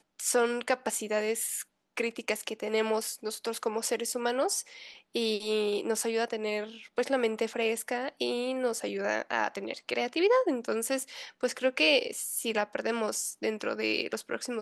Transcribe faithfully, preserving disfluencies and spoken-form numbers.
son capacidades críticas que tenemos nosotros como seres humanos y nos ayuda a tener pues la mente fresca y nos ayuda a tener creatividad. Entonces, pues creo que si la perdemos dentro de los próximos